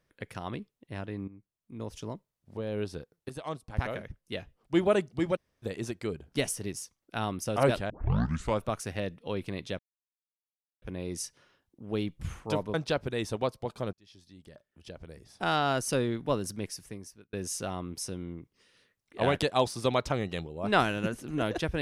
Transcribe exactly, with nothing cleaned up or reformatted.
Akami out in North Geelong. Where is it? Is it on Paco? Paco, yeah. We want to. We want there. Is it good? Yes, it is. Um, so it's okay. about five bucks a head, or you can eat Japanese. We probably and Japanese. So what's what kind of dishes do you get with Japanese? Uh, so well, there's a mix of things, but there's um some. Uh, I won't get ulcers on my tongue again, will I? No, no, no, no. Japanese.